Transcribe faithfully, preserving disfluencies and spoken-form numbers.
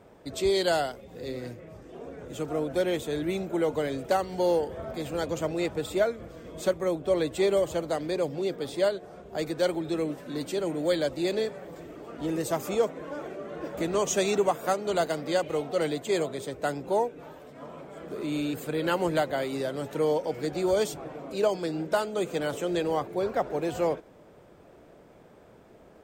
Pichera, eh, esos productores, el vínculo con el tambo, que es una cosa muy especial. Ser productor lechero, ser tambero es muy especial. Hay que tener cultura lechera, Uruguay la tiene. Y el desafío es que no seguir bajando la cantidad de productores lecheros, que se estancó y frenamos la caída. Nuestro objetivo es ir aumentando y generación de nuevas cuencas, por eso